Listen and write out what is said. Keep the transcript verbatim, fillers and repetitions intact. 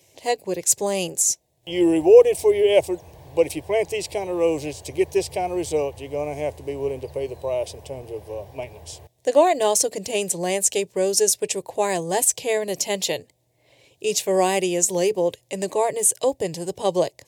Hegwood explains. You're rewarded for your effort, but if you plant these kind of roses to get this kind of result, you're going to have to be willing to pay the price in terms of uh, maintenance. The garden also contains landscape roses which require less care and attention. Each variety is labeled, and the garden is open to the public.